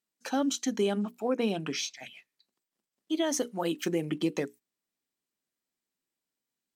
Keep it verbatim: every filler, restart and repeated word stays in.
comes to them before they understand. He doesn't wait for them to get their